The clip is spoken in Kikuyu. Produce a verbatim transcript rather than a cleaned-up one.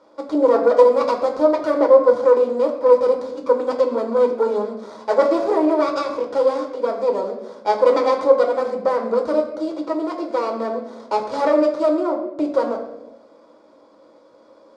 Tarĩki mĩrongo ĩrĩ na ĩtatũ makamba gũkũ bũrũri-inĩ kũrĩ tarĩki ikũmi na ĩmwe mweri ũyũ gũthiĩ bũrũri-inĩ wa Afrika ya irathĩro kũrĩa magatũngana na Zimbabwe tarĩki ikũmi na ithano kĩharo-inĩ kĩa New Peter